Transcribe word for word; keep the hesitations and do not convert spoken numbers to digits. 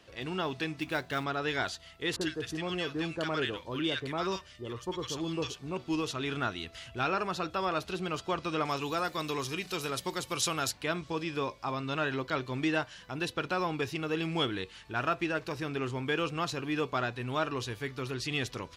en una auténtica cámara de gas. Es el testimonio de un camarero. Olía quemado y a los pocos segundos no pudo salir nadie. La alarma saltaba a las tres menos cuarto de la madrugada cuando los gritos de las pocas personas que han podido abandonar el local con vida han despertado a un vecino del inmueble. La rápida actuación de los bomberos no ha servido para atenuar los efectos del siniestro.